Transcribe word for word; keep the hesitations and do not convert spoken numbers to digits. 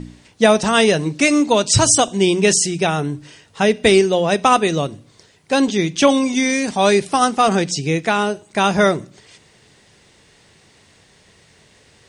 猶太人經過七十年嘅時間喺被擄喺巴比倫，跟住終於可以翻翻去自己家家鄉。